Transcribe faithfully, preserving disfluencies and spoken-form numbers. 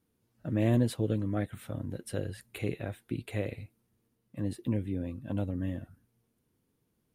A man is holding a microphone that says K F B K and is interviewing another man.